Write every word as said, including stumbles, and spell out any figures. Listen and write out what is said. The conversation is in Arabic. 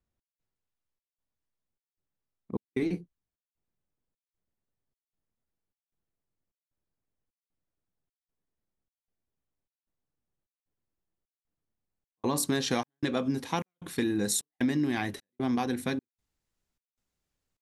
اوكي. خلاص ماشي، نبقى بنتحرك في الصبح منه يعني تقريبا بعد الفجر.